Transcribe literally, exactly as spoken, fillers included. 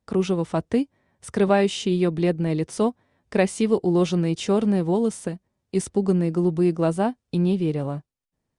кружево фаты, скрывающее ее бледное лицо, красиво уложенные черные волосы, испуганные голубые глаза, и не верила.